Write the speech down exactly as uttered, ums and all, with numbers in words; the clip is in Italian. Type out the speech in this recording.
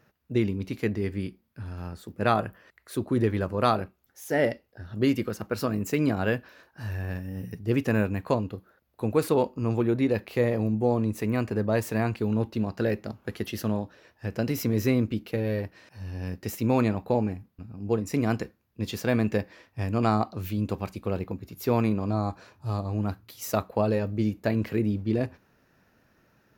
dei limiti che devi uh, superare, su cui devi lavorare. Se abiliti questa persona a insegnare, eh, devi tenerne conto. Con questo non voglio dire che un buon insegnante debba essere anche un ottimo atleta, perché ci sono eh, tantissimi esempi che eh, testimoniano come un buon insegnante necessariamente eh, non ha vinto particolari competizioni, non ha uh, una chissà quale abilità incredibile,